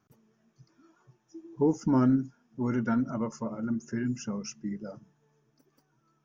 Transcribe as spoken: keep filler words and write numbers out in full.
Hofmann wurde dann aber vor allem Filmschauspieler.